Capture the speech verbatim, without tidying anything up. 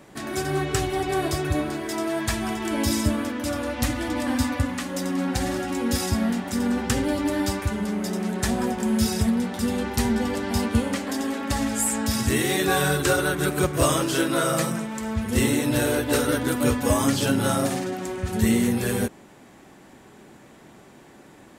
Dina dara duka panjana, Dina dara duka panjana, Dina.